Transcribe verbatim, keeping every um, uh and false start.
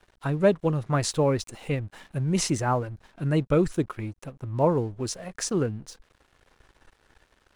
I read one of my stories to him and Missus Allen, and they both agreed that the moral was excellent.